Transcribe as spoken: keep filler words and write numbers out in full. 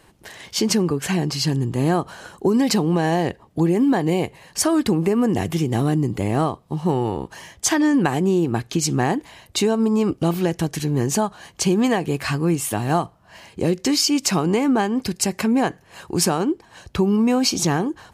신청곡 사연 주셨는데요. 오늘 정말 오랜만에 서울 동대문 나들이 나왔는데요. 어허, 차는 많이 막히지만 주현미님 러브레터 들으면서 재미나게 가고 있어요. 열두 시 전에만 도착하면 우선 동묘시장